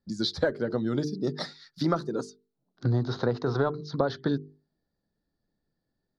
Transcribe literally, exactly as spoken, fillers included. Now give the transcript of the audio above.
diese Stärke der Community. Wie macht ihr das? Nee, du hast recht. Also wir haben zum Beispiel